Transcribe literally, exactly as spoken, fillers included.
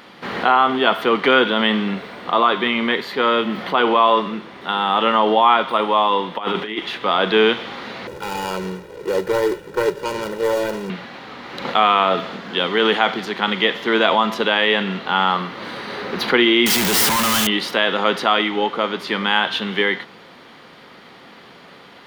Um, yeah, I feel good. I mean, I like being in Mexico and play well. Uh, I don't know why I play well by the beach, but I do. Um, yeah, great, great tournament here, and uh, yeah, really happy to kind of get through that one today. And um, it's pretty easy this tournament. You stay at the hotel, you walk over to your match, and very